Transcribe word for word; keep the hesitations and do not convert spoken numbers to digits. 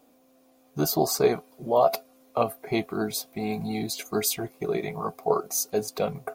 This will save lot of papers being used for circulating reports, as done